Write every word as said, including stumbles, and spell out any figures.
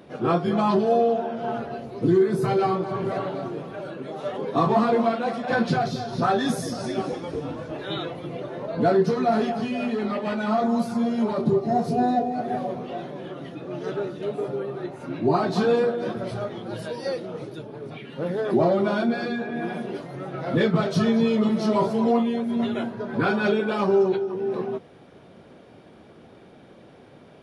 Ladimahu Riri Salam Abu Harimana Kikanchash Salis gari jumla hiki mabwana harusi watukufu waje waonane nemba chini mji wa Fumuni na naledaho